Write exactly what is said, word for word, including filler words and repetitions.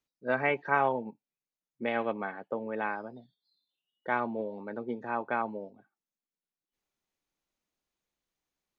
แล้วให้ข้าวแมวกับหมาตรงเวลาเปล่าเนี่ยเก้าโมงมันต้องกินข้าวเก้าโมงอะ